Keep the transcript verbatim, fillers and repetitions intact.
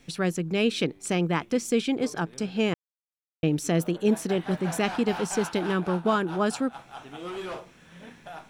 his resignation, saying that decision is up to him. James says the incident with executive assistant number one was reported